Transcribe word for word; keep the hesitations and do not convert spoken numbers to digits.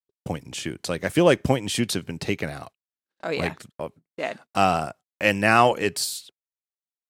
point and shoots. Like I feel like point and shoots have been taken out. Oh yeah, like, dead. Uh, and now it's